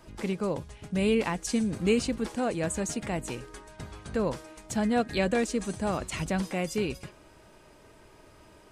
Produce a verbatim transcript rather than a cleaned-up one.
그리고 매일 아침 네 시부터 여섯 시까지, 또 저녁 여덟 시부터 자정까지